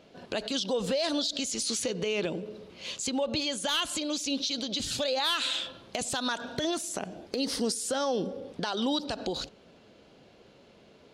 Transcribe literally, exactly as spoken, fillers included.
para que os governos que se sucederam se mobilizassem no sentido de frear essa matança em função da luta por